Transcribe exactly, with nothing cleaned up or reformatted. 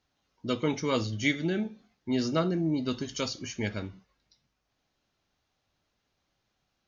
dokończyła z dziwnym, nieznanym mi dotychczas uśmiechem.